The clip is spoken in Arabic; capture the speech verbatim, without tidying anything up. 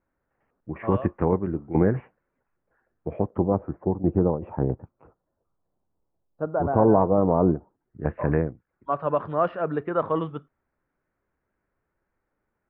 وشويه اه. التوابل الجمال، وحطه بقى في الفرن كده وعيش حياتك. تصدق انا انا وطلع بقى يا معلم. يا سلام. ما طبخناهاش قبل كده خالص.